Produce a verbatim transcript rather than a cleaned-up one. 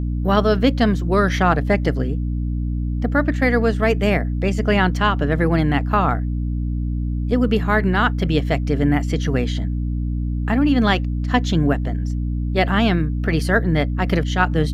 While the victims were shot effectively, the perpetrator was right there, basically on top of everyone in that car. It would be hard not to be effective in that situation. I don't even like touching weapons, yet I am pretty certain that I could have shot those